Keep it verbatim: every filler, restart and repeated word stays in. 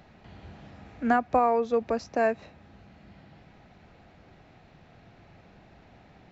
на паузу поставь